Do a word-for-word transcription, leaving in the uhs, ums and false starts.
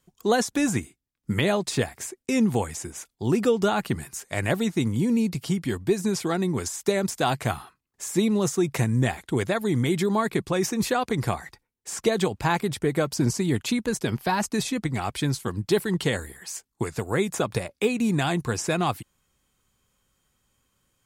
less busy. Mail checks, invoices, legal documents, and everything you need to keep your business running with Stamps dot com. Seamlessly connect with every major marketplace and shopping cart. Schedule package pickups and see your cheapest and fastest shipping options from different carriers with rates up to eighty-nine percent off.